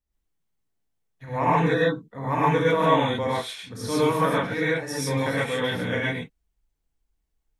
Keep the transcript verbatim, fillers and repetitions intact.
هو عمرو دياب هو عمرو دياب طبعا ما يكبرش، بس هو الفترة الأخيرة تحس إن هو خاف شوية في الأغاني.